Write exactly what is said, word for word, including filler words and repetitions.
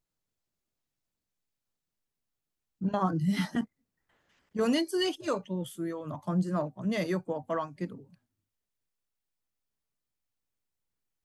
まあね。余熱で火を通すような感じなのかね。よくわからんけど。